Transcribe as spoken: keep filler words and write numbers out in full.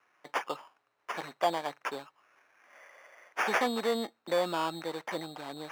두고 저를 떠나갔지요. 세상 일은 내 마음대로 되는 게 아니었습니다.